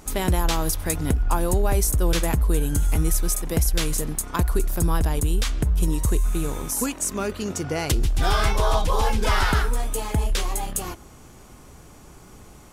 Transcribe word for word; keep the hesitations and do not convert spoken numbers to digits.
Found out I was pregnant. I always thought about quitting, and this was the best reason. I quit for my baby. Can you quit for yours? Quit smoking today. No more bunda!